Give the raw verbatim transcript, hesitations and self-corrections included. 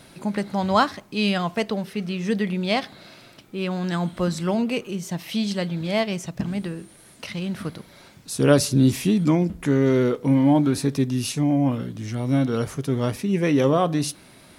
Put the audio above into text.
complètement noir. Et en fait, on fait des jeux de lumière et on est en pause longue et ça fige la lumière et ça permet de créer une photo. Cela signifie donc qu'au moment de cette édition du Jardin de la photographie, il va y avoir des